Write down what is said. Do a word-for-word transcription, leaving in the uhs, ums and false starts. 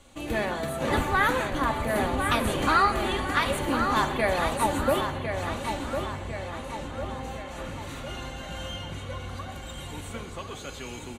Girls, the Flower Pop Girls, and the all-new Ice Cream Pop Girls, as they girls, as they girls, as they girls.